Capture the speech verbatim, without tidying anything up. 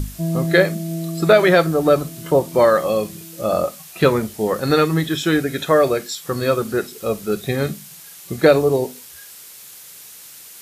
Okay, so that we have an eleventh and twelfth bar of uh, Killing Floor. And then let me just show you the guitar licks from the other bits of the tune. We've got a little